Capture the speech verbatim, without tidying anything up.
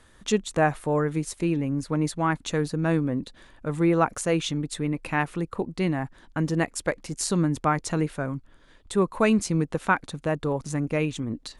Judge therefore of his feelings when his wife chose a moment of relaxation between a carefully cooked dinner and an expected summons by telephone to acquaint him with the fact of their daughter's engagement.